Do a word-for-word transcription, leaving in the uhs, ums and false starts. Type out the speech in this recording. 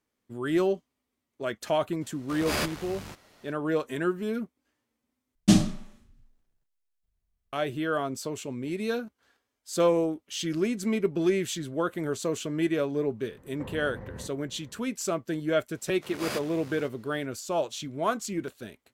real, like talking to real people in a real interview, I hear on social media. So she leads me to believe she's working her social media a little bit in character. So when she tweets something, you have to take it with a little bit of a grain of salt. She wants you to think